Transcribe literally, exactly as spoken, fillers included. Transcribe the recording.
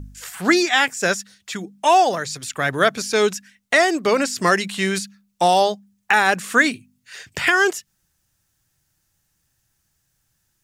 free access to all our subscriber episodes, and bonus Smarty Qs, all ad-free. Parents